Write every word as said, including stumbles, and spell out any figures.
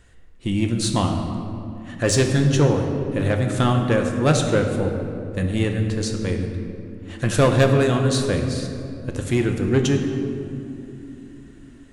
He even smiled, as if in joy at having found death less dreadful than he had anticipated, and fell heavily on his face at the feet of the rigid